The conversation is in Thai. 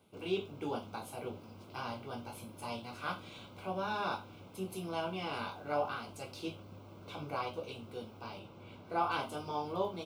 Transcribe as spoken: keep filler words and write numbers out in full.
รีบด่วนตัดสรุปด่วนตัดสินใจนะคะเพราะว่าจริงๆแล้วเนี่ยเราอาจจะคิดทำร้ายตัวเองเกินไปเราอาจจะมองโลกใน